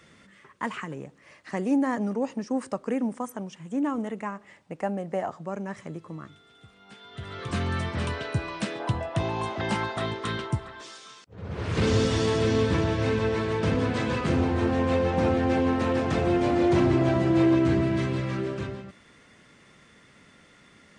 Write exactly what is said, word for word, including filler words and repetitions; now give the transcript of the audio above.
الحالية. خلينا نروح نشوف تقرير مفصل مشاهدينا ونرجع نكمل باقي أخبارنا، خليكم معنا.